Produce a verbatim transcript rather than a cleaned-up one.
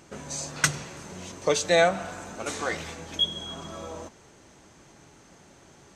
Push down on the brake.